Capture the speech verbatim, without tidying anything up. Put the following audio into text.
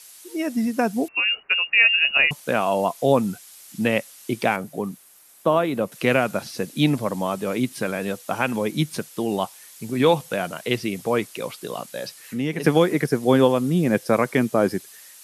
Mietin sitä, että mun johtajalla on ne ikään kuin taidot kerätä sen informaatio itselleen, jotta hän voi itse tulla niin kuin johtajana esiin poikkeustilanteessa. Niin, eikä, Et, se voi, eikä se voi olla niin, että sä rakentaisit